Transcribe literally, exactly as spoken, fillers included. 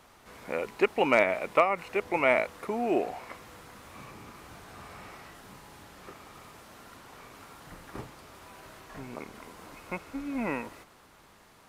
A Diplomat, a Dodge Diplomat, cool. Hmm.